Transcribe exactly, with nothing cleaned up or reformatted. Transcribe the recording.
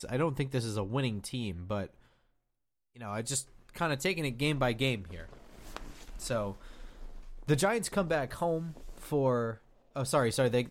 I don't think this is a winning team, but you know, I just kind of taking it game by game here. So the Giants come back home for oh sorry sorry they